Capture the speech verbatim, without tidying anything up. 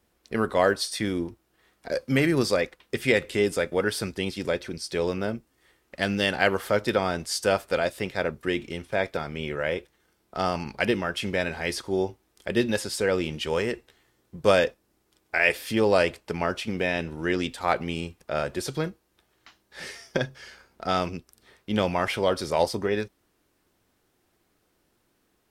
in regards to uh, maybe it was like if you had kids, like what are some things you'd like to instill in them? And then I reflected on stuff that I think had a big impact on me, right? Um, I did marching band in high school. I didn't necessarily enjoy it, but I feel like the marching band really taught me uh, discipline. um, you know, martial arts is also great.